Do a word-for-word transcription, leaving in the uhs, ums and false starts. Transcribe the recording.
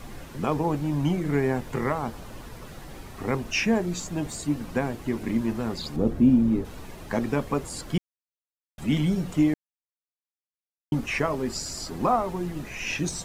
на лоне мира и отрад. Промчались навсегда те времена золотые, когда под скипетром великие венчалась славою счастливой.